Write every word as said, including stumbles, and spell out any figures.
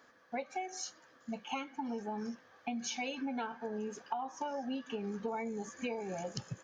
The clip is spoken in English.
British mercantilism and trade monopolies also weakened during this period.